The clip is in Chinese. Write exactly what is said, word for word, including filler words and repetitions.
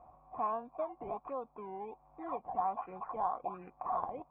曾分别就读日侨学校与卡利